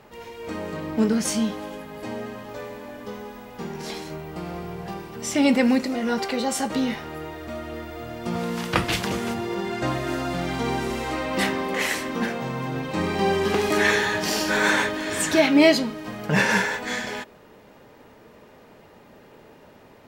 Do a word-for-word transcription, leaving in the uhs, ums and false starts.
Mudou sim. Você ainda é muito melhor do que eu já sabia. Você quer mesmo?